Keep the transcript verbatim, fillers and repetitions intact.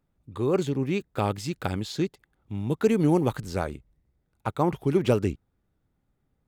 غٲر ضروری کاغذی کامہِ سۭتۍ مہٕ کٔرِو میون وقت ضایع۔ اکاونٹ کھولیو جلدی!